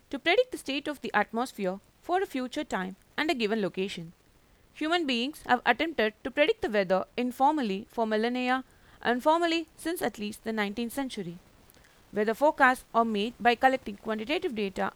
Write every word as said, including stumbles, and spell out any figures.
to predict the state of the atmosphere for a future time and a given location. Human beings have attempted to predict the weather informally for millennia and formally since at least the nineteenth century. Weather forecasts are made by collecting quantitative data